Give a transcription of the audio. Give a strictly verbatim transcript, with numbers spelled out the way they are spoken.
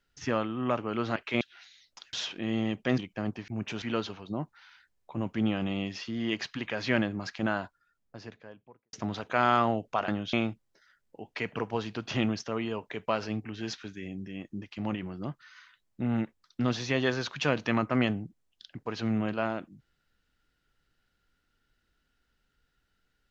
a lo largo de los años que eh, pensan directamente muchos filósofos, ¿no? Con opiniones y explicaciones más que nada acerca del por qué estamos acá o para años, eh, o qué propósito tiene nuestra vida o qué pasa incluso después de, de- de que morimos, ¿no? Mm, no sé si hayas escuchado el tema también, por eso mismo de la